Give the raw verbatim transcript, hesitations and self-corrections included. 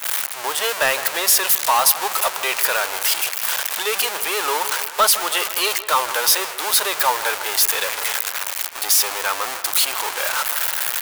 मुझे बैंक में सिर्फ पासबुक अपडेट करानी थी, लेकिन वे लोग बस मुझे एक काउंटर से दूसरे काउंटर भेजते रहे, जिससे मेरा मन दुखी हो गया।